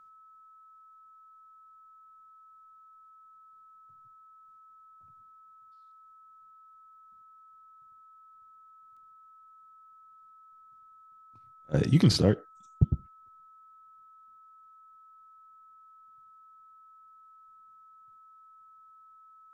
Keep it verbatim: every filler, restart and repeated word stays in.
Uh, you can start.